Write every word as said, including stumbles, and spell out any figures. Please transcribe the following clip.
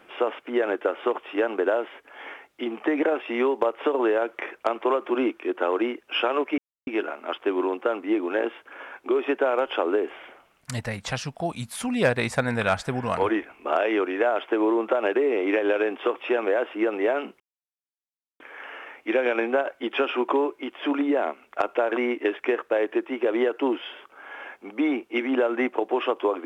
zazpian eta zortzian beraz, integrazio batzordeak antolaturik, eta hori Sanoki gelan, asteburuntan biegunez, goiz eta arratsaldez. Eta itxasuko itzulia ere izanen dela asteburuan. Hori, bai, hori da, asteburuntan ere, irailaren zortzian behaz, igandian, iraganen da itxasuko itzulia, atarri eskerpaetetik abiatuz, bi ibilaldi proposatuak